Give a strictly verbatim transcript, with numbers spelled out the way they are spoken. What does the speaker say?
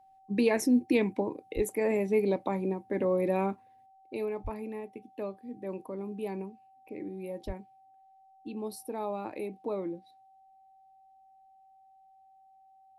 vi hace un tiempo, es que dejé de seguir la página, pero era eh, una página de TikTok de un colombiano que vivía allá y mostraba eh, pueblos.